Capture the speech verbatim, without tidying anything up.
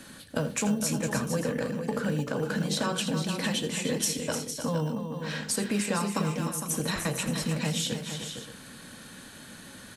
呃中级的岗位的人，不可以的，我肯定是要从低开始学起的，嗯，所以必须要放低姿态，重新开始。